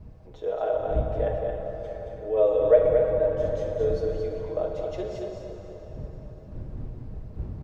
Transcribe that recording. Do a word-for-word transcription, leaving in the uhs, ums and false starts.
Okay. Well, recommend that to those of you who are teachers.